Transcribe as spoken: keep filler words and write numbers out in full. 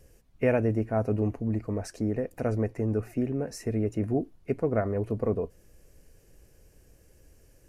Era dedicato ad un pubblico maschile, trasmettendo film, serie tivù e programmi autoprodotti.